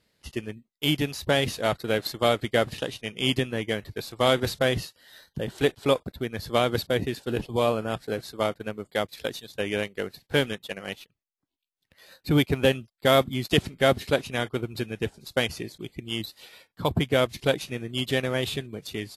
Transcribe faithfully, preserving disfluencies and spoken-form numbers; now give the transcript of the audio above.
in the Eden space. After they've survived the garbage collection in Eden, they go into the survivor space. They flip-flop between the survivor spaces for a little while, and after they've survived a number of garbage collections, they then go into the permanent generation. So we can then gar use different garbage collection algorithms in the different spaces. We can use copy garbage collection in the new generation, which is